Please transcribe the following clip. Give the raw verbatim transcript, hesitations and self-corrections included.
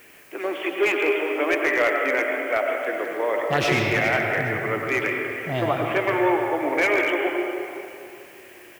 Non si pensa assolutamente che la Cina si sta facendo fuori, la Cina anche il Brasile, eh. insomma sembra un luogo comune. Noi